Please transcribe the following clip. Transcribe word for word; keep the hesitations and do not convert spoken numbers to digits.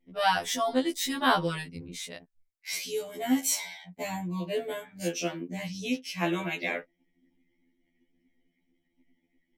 و شامل چه مواردی میشه؟ خیانت در واقع مهدا جان در یک کلام اگر